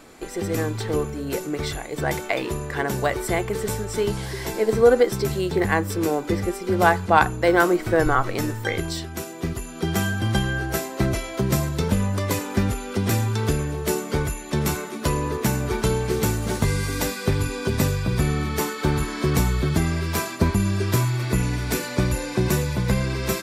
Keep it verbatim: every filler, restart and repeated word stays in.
mixes in until the mixture is like a kind of wet sand consistency. If it's a little bit sticky, you can add some more biscuits if you like, but they normally firm up in the fridge.